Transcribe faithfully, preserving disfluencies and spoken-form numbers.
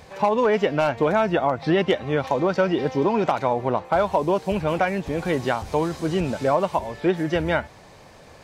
操作也简单，左下角直接点去，好多小姐姐主动就打招呼了，还有好多同城单身群可以加，都是附近的，聊得好，随时见面。